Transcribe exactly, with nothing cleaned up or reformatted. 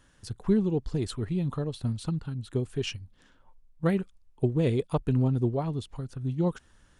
It's a queer little place where he and Cardlestone sometimes go fishing, right away up in one of the wildest parts of the Yorkshire.